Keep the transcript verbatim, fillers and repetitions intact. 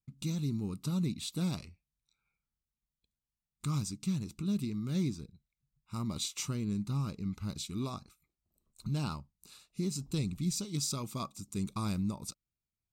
getting more done each day. Guys, again, it's bloody amazing how much training and diet impacts your life. Now, here's the thing. If you set yourself up to think, I am not